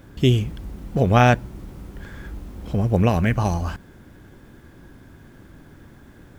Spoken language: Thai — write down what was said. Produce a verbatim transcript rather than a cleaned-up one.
พี่ผมว่าผมว่าผมหล่อไม่พอว่ะ